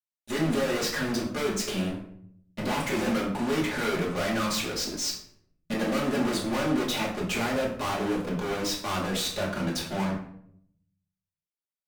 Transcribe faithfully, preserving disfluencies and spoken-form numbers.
Then various kinds of birds came, and after them a great herd of rhinoceroses, and among them was one which had the dried-up body of the boy's father stuck on its horn.